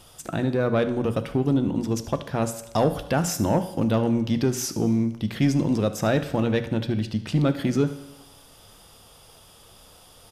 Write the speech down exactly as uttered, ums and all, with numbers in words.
Eine der beiden Moderatorinnen unseres Podcasts Auch das noch, und darum geht es um die Krisen unserer Zeit, vorneweg natürlich die Klimakrise.